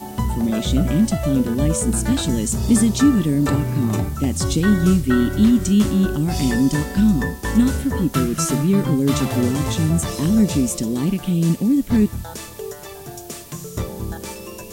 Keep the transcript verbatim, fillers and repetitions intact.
Information and to find a licensed specialist, visit Juvederm dot com. That's J U V E D E R M dot com. Not for people with severe allergic reactions, allergies to lidocaine, or the protein.